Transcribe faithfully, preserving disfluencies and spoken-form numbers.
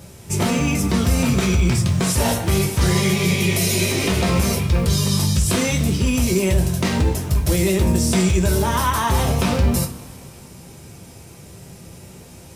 Please, please set me free. Sitting here, waiting to see the light.